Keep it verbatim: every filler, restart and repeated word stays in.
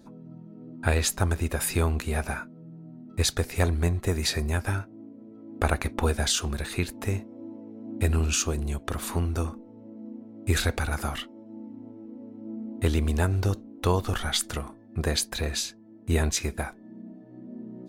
a esta meditación guiada, especialmente diseñada para que puedas sumergirte en un sueño profundo y reparador, eliminando todo rastro de estrés y ansiedad,